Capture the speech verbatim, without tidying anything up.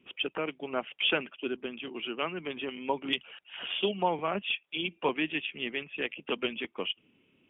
w przetargu na sprzęt, który będzie używany, będziemy mogli sumować i powiedzieć mniej więcej, jaki to będzie koszt.